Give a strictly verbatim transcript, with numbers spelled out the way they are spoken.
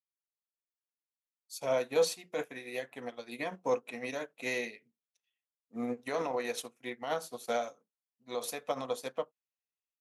O sea, yo sí preferiría que me lo digan porque mira que mm, yo no voy a sufrir más, o sea, lo sepa, no lo sepa,